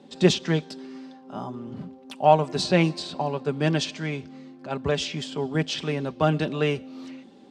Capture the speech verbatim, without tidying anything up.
district, um, all of the saints, all of the ministry. God bless you so richly and abundantly.